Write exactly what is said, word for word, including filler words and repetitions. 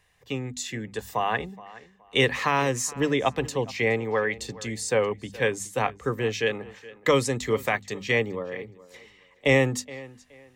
to define. It has really up until January to do so because that provision goes into effect in January. And